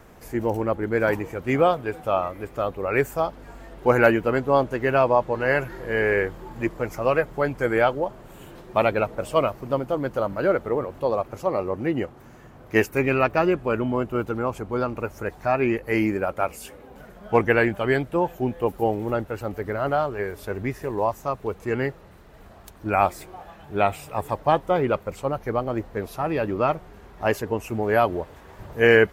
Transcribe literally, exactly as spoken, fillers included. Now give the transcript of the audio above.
Hicimos una primera iniciativa de esta, de esta naturaleza, pues el Ayuntamiento de Antequera va a poner eh, dispensadores, fuentes de agua, para que las personas, fundamentalmente las mayores, pero bueno, todas las personas, los niños que estén en la calle, pues en un momento determinado se puedan refrescar y, e hidratarse. Porque el Ayuntamiento, junto con una empresa antequerana de servicios, Loaza, pues tiene las, las azafatas y las personas que van a dispensar y ayudar a ese consumo de agua. Eh,